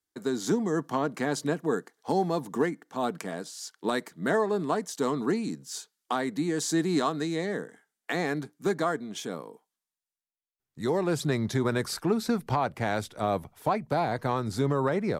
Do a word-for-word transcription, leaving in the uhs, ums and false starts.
The Zoomer Podcast Network, home of great podcasts like Marilyn Lightstone Reads, Idea City on the Air, and The Garden Show. You're listening to an exclusive podcast of Fight Back on Zoomer Radio.